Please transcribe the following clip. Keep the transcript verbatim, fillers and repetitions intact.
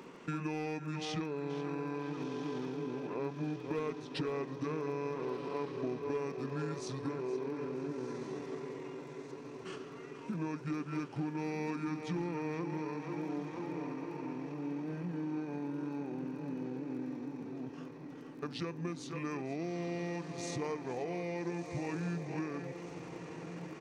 اینا میشم اما بد کردم اما بد نیستم. اینا گریه کنای تو امشب مثل اون سرها رو پایین بم